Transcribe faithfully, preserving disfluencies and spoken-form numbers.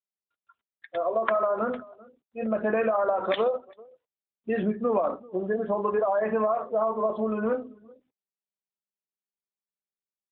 Allah Teala'nın bir meseleyle alakalı bir hükmü var. İndirmiş olduğu bir ayeti var. Yahut Resulünün